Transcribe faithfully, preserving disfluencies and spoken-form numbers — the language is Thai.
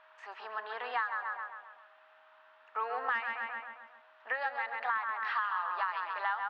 สื่อพิมพ์วันนี้หรือยังรู้ไหมเรื่องนั้นกลายเป็นข่าวใหญ่ไปแล้ว